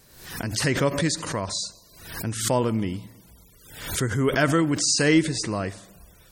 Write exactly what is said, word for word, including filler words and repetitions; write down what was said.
and take up his cross and follow me. For whoever would save his life